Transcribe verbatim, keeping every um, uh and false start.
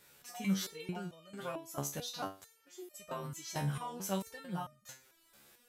Die Streben wollen raus aus der Stadt. Sie bauen sich ein Haus auf dem Land.